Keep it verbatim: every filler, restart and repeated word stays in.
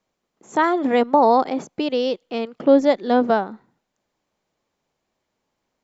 San Remo Espirit and Closet Lover